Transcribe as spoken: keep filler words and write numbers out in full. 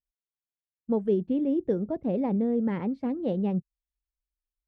Một vị trí lý tưởng có thể là nơi mà ánh sáng nhẹ nhàng